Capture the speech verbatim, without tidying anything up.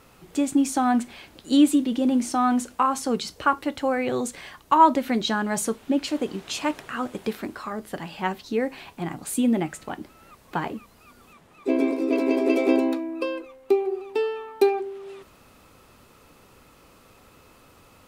Disney songs, easy beginning songs, also just pop tutorials, all different genres. So make sure that you check out the different cards that I have here, and I will see you in the next one. Bye.